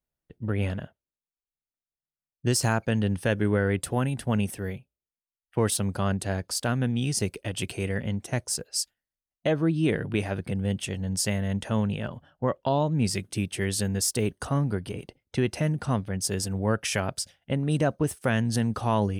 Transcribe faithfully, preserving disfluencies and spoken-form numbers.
Brianna. This happened in February twenty twenty-three. For some context, I'm a music educator in Texas. Every year we have a convention in San Antonio where all music teachers in the state congregate to attend conferences and workshops and meet up with friends and colleagues